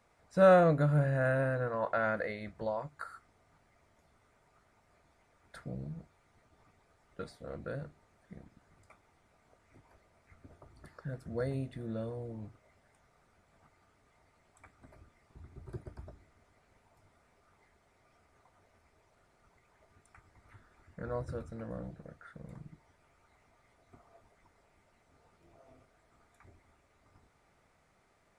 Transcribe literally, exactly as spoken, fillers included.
So go ahead and I'll add a block tool just a bit. That's way too low. And also it's in the wrong direction.